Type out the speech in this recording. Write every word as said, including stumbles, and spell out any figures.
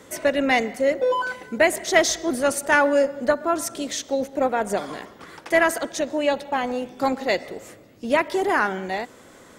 Eksperymenty bez przeszkód zostały do polskich szkół wprowadzone. Teraz oczekuję od Pani konkretów. Jakie realne